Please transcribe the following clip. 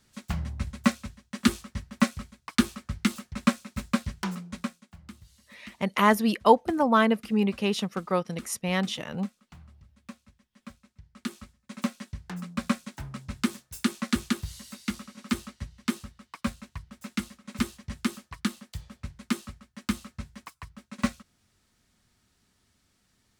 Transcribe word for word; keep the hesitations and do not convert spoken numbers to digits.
And as we open the line of communication for growth and expansion,